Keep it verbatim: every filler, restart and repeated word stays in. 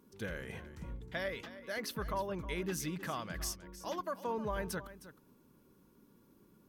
day. Hey, thanks for calling A to Z Comics. All of our phone lines are...